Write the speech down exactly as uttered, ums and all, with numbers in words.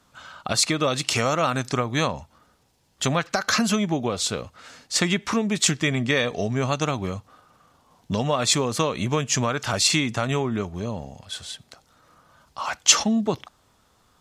아쉽게도 아직 개화를 안 했더라고요. 정말 딱 한 송이 보고 왔어요. 색이 푸른빛을 띠는 게 오묘하더라고요. 너무 아쉬워서 이번 주말에 다시 다녀오려고요. 하셨습니다. 아, 청벚